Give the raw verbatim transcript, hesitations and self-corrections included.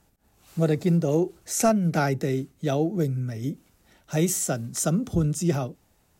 我哋見到新大地有榮美，喺神審判之後，